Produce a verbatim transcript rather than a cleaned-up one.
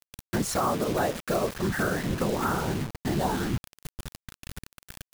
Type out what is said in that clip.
I saw the life go from her and go on and on.